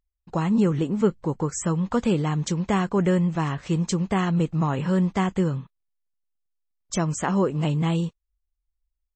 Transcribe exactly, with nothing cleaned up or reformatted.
Quá nhiều lĩnh vực của cuộc sống có thể làm chúng ta cô đơn và khiến chúng ta mệt mỏi hơn ta tưởng. Trong xã hội ngày nay,